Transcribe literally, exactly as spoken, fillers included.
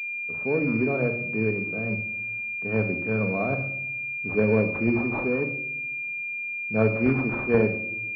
before you. You don't have to do anything to have eternal life. Is that what Jesus said? No, Jesus said,